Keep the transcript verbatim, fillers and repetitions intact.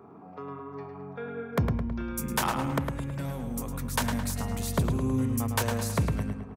I don't really know what comes next, I'm just doing my best.